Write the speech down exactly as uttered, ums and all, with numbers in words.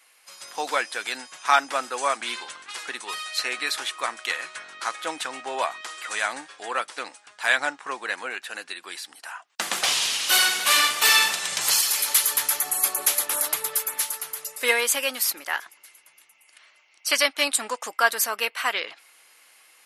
포괄적인 한반도와 미국 그리고 세계 소식과 함께 각종 정보와 교양, 오락 등 다양한 프로그램을 전해드리고 있습니다. 브이오에이 세계뉴스입니다. 시진핑 중국 국가주석이 팔일